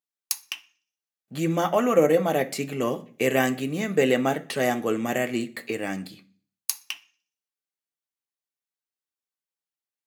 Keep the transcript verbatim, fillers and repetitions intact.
Gima oluorore maratiglo e rangi nie mbele mar triangle maralik e rangi.